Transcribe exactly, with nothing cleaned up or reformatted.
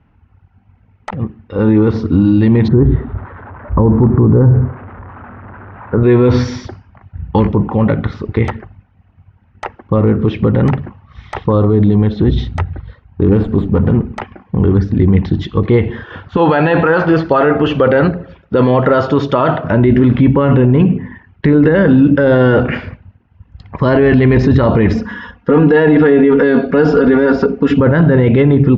reverse limit switch output to the reverse output contactors. Okay, forward push button, forward limit switch, reverse push button, reverse limit switch. Okay, so when I press this forward push button, the motor has to start and it will keep on running till the uh, forward limit switch operates. From there, if I uh, press reverse push button, then again it will